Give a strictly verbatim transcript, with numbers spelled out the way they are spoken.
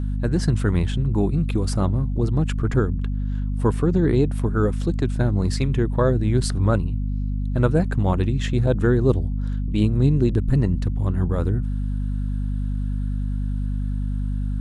At this information, Go Inkyo-sama was much perturbed, for further aid for her afflicted family seemed to require the use of money, and of that commodity she had very little, being mainly dependent upon her brother.